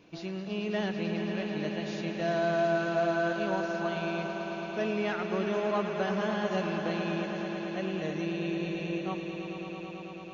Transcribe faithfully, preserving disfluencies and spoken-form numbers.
إيلافهم رحلة الشتاء والصيف فليعبدوا رب هذا البيت الذي